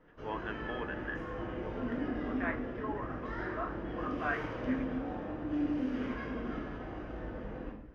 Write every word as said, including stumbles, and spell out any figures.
Well, and more than that. Okay, you're, I want to play.